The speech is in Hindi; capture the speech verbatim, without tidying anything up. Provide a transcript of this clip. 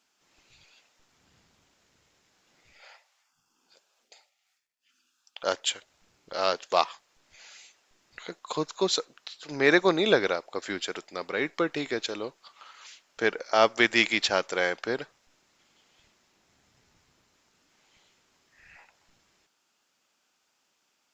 अच्छा। आज वाह। खुद को स... मेरे को नहीं लग रहा आपका फ्यूचर उतना ब्राइट, पर ठीक है चलो। फिर आप विधि की छात्रा हैं फिर?